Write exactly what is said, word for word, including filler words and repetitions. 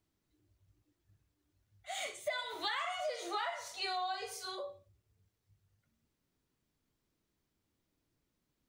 São várias as vozes que ouço.